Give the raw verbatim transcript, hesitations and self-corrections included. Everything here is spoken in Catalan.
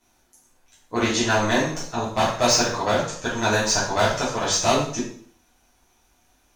Originalment, el parc va ser cobert per una densa coberta forestal típica.